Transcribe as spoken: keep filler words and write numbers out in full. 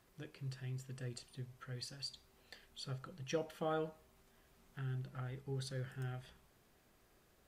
that contains the data to be processed. So I've got the job file, and I also have